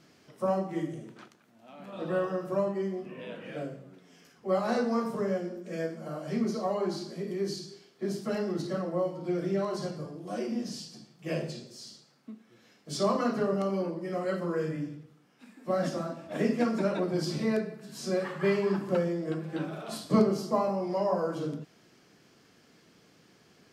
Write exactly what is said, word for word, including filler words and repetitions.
Frog gigging. Right. Remember frog gigging? Yeah. Yeah. Well, I had one friend, and uh, he was always, his, his family was kind of well-to-do, and he always had the latest gadgets. And so I'm out there with my little, you know, ever-ready flashlight, and he comes up with this headset beam thing that could put a spot on Mars, and